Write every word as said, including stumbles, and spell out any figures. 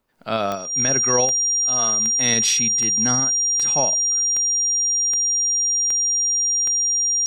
Uh, met a girl, um, and she did not talk.